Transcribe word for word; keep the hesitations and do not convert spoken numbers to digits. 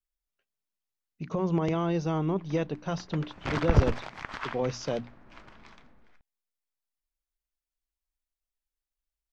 "Because my eyes are not yet accustomed to the desert," the voice said.